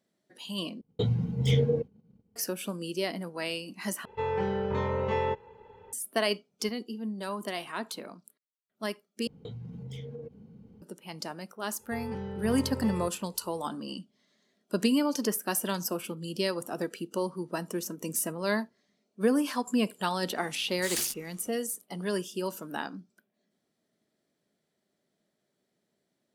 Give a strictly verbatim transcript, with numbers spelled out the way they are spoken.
pain. Social media in a way has that I didn't even know that I had to. Like being the pandemic last spring really took an emotional toll on me. But being able to discuss it on social media with other people who went through something similar really helped me acknowledge our shared experiences and really heal from them.